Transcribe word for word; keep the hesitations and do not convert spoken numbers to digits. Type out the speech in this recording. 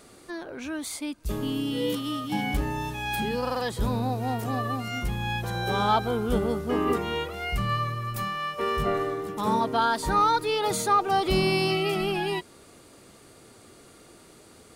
Je s'étire sur son toit bleu. En passant, il semble dire